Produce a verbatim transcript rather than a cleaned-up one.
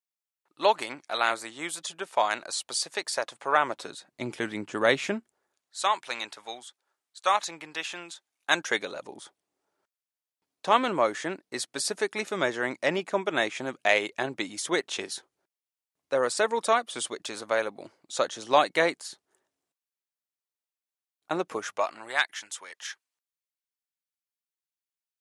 Logging allows the user to define a specific set of parameters, including duration, sampling intervals, starting conditions, and trigger levels. Time and motion is specifically for measuring any combination of A and B switches. There are several types of switches available, such as light gates and the push-button reaction switch.